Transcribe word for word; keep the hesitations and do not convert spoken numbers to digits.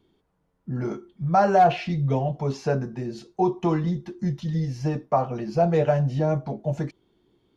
Le Malachigan possède des otolithes utilisés par les Amérindiens pour confectionner